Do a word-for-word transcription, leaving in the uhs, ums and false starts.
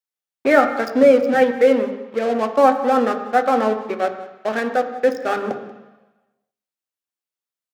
Eakas mees näib end ja oma kaaslannast väga nautivat, vahendab The Sun.